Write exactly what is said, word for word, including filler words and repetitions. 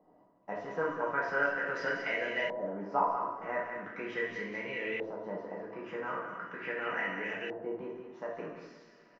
Assistant Professor Peterson added that the results could have implications in many areas such as educational, occupational, and rehabilitative settings.